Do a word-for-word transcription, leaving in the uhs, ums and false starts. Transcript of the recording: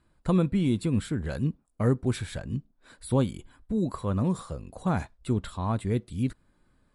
他们毕竟是人而不是神，所以不可能很快就察觉敌